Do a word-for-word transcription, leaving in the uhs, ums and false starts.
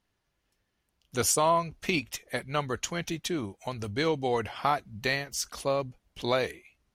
The song peaked at number twenty-two on the Billboard Hot Dance Club Play.